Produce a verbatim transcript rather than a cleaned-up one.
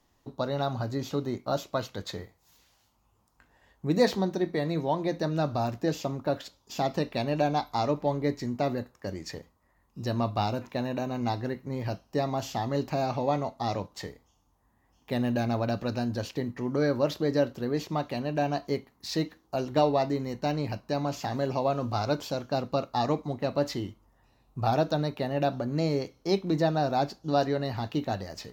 પરિણામ હજી સુધી અસ્પષ્ટ છે. વિદેશ મંત્રી પેની વોંગે તેમના ભારતીય સમકક્ષ સાથે કેનેડાના આરોપો અંગે ચિંતા વ્યક્ત કરી છે, જેમાં ભારત કેનેડાના નાગરિકની હત્યામાં સામેલ થયા હોવાનો આરોપ છે. કેનેડાના વડાપ્રધાન જસ્ટિન ટ્રુડોએ વર્ષ બે હજાર ત્રેવીસમાં કેનેડાના એક શીખ અલગાવવાદી નેતાની હત્યામાં સામેલ હોવાનો ભારત સરકાર પર આરોપ મૂક્યા પછી ભારત અને કેનેડા બંનેએ એકબીજાના રાજદ્વારીઓને હાંકી કાઢ્યા છે.